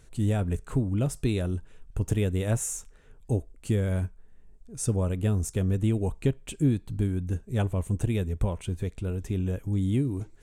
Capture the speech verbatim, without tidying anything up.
jävligt coola spel på tre D S och eh, så var det ganska mediokert utbud i alla fall från tredjepartsutvecklare till Wii U.